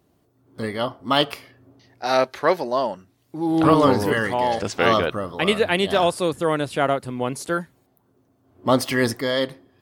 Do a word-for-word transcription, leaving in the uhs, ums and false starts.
There you go. Mike? Uh, Provolone. Ooh, Provolone is very call. good. That's very good. Provolone. I need to, I need yeah. to also throw in a shout out to Munster. Munster is good.